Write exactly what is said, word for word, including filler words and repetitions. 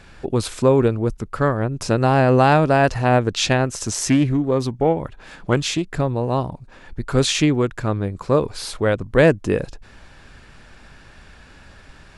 was floating with the current, and I allowed I'd have a chance to see who was aboard when she come along, because she would come in close where the bread did.